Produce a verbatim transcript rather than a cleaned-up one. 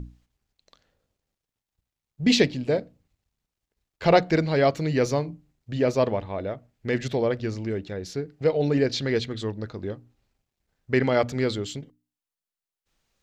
Bir şekilde karakterin hayatını yazan bir yazar var hala. Mevcut olarak yazılıyor hikayesi ve onunla iletişime geçmek zorunda kalıyor. Benim hayatımı yazıyorsun.